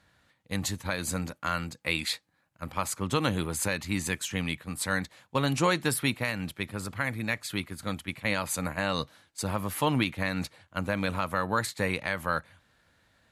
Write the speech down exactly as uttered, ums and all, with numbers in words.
in two thousand eight. And Paschal Donoghue has said he's extremely concerned. Well, enjoy this weekend, because apparently next week is going to be chaos and hell. So have a fun weekend, and then we'll have our worst day ever.